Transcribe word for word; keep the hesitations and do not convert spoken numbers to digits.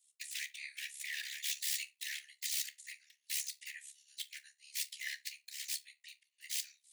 If I do, I fear I shall sink down into something almost as pitiful as one of these canting cosmic people myself.